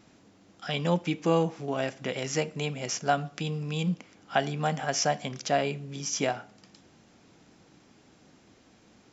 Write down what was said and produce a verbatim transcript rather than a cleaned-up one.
I know people who have the exact name as Lam Pin Min Aliman Hassan and Cai Bixia